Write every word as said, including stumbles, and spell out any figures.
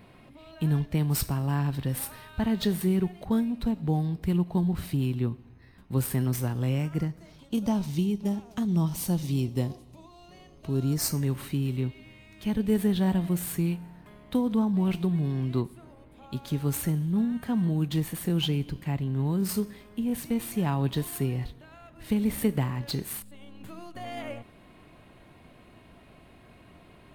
E não temos palavras para dizer o quanto é bom tê-lo como filho. Você nos alegra e dá vida à nossa vida. Por isso, meu filho, quero desejar a você todo o amor do mundo e que você nunca mude esse seu jeito carinhoso e especial de ser. Felicidades!